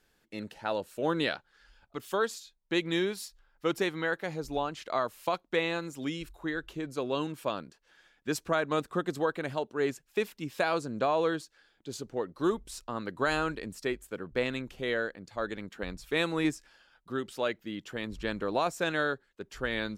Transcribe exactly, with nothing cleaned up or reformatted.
in California. But first, big news. Vote Save America has launched our Fuck Bans, Leave Queer Kids Alone Fund. This Pride Month, Crooked's working to help raise fifty thousand dollars to support groups on the ground in states that are banning care and targeting trans families. Groups like the Transgender Law Center, the Trans